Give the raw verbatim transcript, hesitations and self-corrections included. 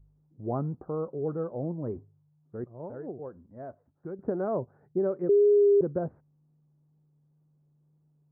One per order only. Very, oh, very important, yes. Good to know. You know, if the best